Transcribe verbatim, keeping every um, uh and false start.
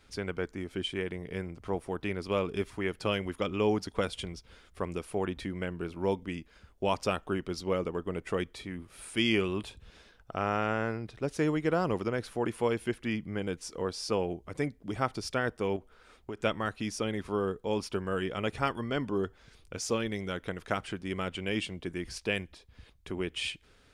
It's in about the officiating in the Pro fourteen as well. If we have time, we've got loads of questions from the forty-two members rugby WhatsApp group as well that we're going to try to field. And let's see how we get on over the next forty-five, fifty minutes or so. I think we have to start though with that marquee signing for Ulster, Murray. And I can't remember a signing that kind of captured the imagination to the extent to which